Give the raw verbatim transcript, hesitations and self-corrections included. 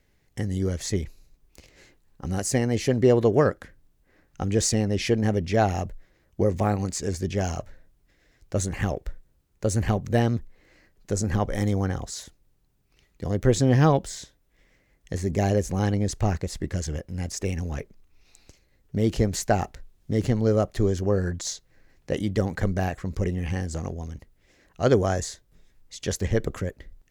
and the U F C. I'm not saying they shouldn't be able to work. I'm just saying they shouldn't have a job where violence is the job. Doesn't help. Doesn't help them. Doesn't help anyone else. The only person it helps is the guy that's lining his pockets because of it, and that's Dana White. Make him stop. Make him live up to his words that you don't come back from putting your hands on a woman. Otherwise, he's just a hypocrite.